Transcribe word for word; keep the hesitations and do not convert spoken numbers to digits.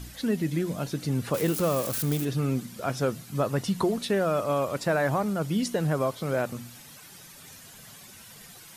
sådan i dit liv? Altså dine forældre og familie, sådan, altså, var, var de gode til at, at, at tage dig i hånden og vise den her voksenverden?